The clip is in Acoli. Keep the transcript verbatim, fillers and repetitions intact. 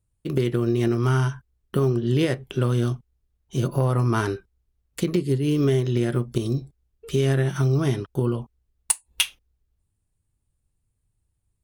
ibedo nino ma dong liet loyo i oro man ki digri me liero piny pyere angwen kulo.